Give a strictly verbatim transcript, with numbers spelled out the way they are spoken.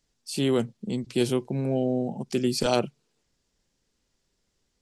Sí, bueno, empiezo como a utilizar